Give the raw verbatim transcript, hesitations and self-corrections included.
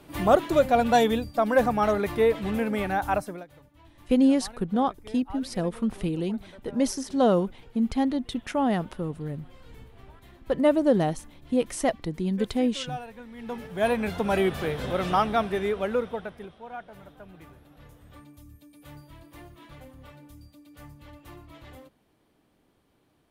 மருத்துவ கலந்தாய்வில் தமிழக மாணவர்களுக்கே முன்னுரிமை என அரசு விளக்கம். Phineas could not keep himself from feeling that Missus Lowe intended to triumph over him. But nevertheless, he accepted the invitation. மீண்டும் வேலை நிறுத்தம் அறிவிப்பு வரும் நான்காம் தேதி வள்ளூர் கோட்டத்தில் போராட்டம் நடத்த முடிவு.